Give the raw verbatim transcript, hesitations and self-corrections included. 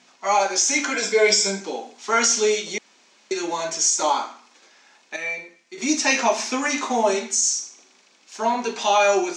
Alright, the secret is very simple. Firstly, you be the one to start. And if you take off three coins from the pile with